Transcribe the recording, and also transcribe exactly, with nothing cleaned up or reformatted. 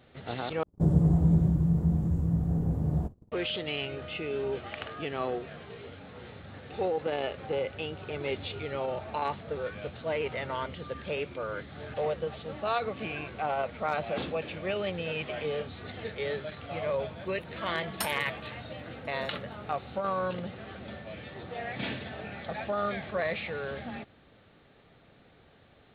uh-huh. you know, cushioning to, you know, pull the, the ink image, you know, off the, the plate and onto the paper. But with this lithography uh, process, what you really need is, is, you know, good contact and a firm, a firm pressure